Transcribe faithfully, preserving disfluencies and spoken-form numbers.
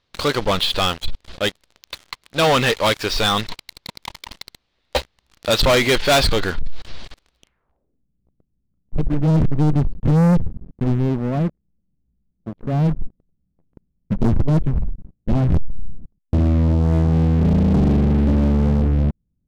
Click a bunch of times. Like, no one hate like this sound. That's why you get fast clicker. If you guys enjoyed this video, please leave a like, subscribe, and thanks for watching. Bye.